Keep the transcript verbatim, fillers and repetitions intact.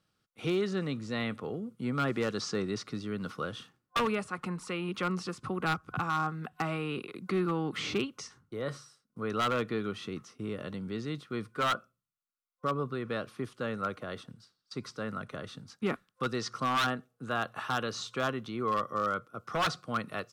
here's an example. You may be able to see this because you're in the flesh. Oh, yes, I can see. John's just pulled up um, a Google Sheet. Yes, we love our Google Sheets here at Envisage. We've got probably about fifteen locations, sixteen locations. Yeah. For this client that had a strategy or, or a, a price point at